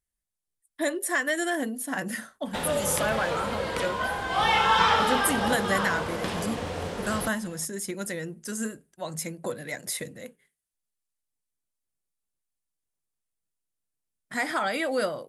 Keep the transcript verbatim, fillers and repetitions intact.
很惨，那真的很惨。我自己摔完，然后我就我就自己愣在那边，我说我刚刚发生什么事情？我整个人就是往前滚了两圈诶。还好啦，因为我有